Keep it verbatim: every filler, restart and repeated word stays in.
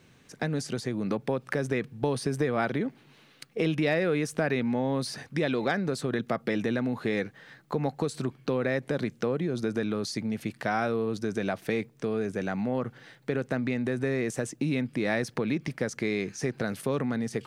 A nuestro segundo podcast de Voces de Barrio. El día de hoy estaremos dialogando sobre el papel de la mujer como constructora de territorios, desde los significados, desde el afecto, desde el amor, pero también desde esas identidades políticas que se transforman y se